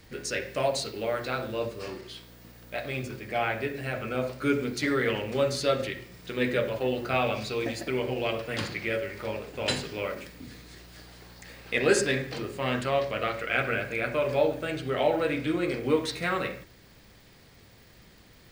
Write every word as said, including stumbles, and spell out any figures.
that say thoughts at large. I love those. That means that the guy didn't have enough good material on one subject to make up a whole column, so he just threw a whole lot of things together and called it Thoughts at Large. In listening to the fine talk by Doctor Abernathy, I thought of all the things we're already doing in Wilkes County.